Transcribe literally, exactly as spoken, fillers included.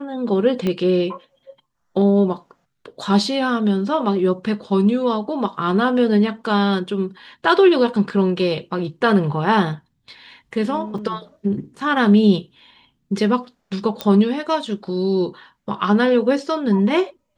하는 거를 되게 어 막 과시하면서 막 옆에 권유하고 막 안 하면은 약간 좀 따돌리고 약간 그런 게 막 있다는 거야. 그래서 음, 어떤 사람이 이제 막 누가 권유해가지고 막 안 하려고 했었는데